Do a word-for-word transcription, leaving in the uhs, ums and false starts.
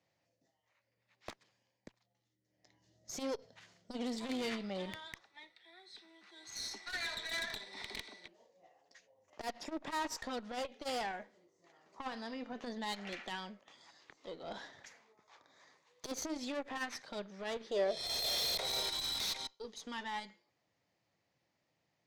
See, look at this video you made. That's your passcode right there. Hold on, let me put this magnet down. There you go. This is your passcode right here. Oops, my bad.